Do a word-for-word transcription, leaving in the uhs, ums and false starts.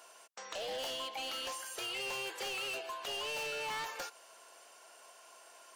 A, B, C, D, E, F.